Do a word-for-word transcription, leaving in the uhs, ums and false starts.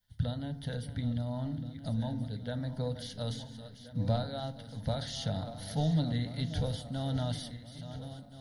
planet has been known among the demigods as Bharat Varsha. Formerly it was known as